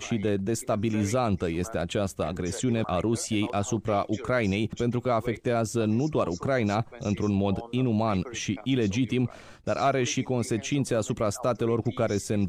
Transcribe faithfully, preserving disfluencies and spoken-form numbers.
și de destabilizantă este această agresiune a Rusiei asupra Ucrainei, pentru că afectează nu doar Ucraina într-un mod inuman și ilegitim, dar are și consecințe asupra statelor cu care se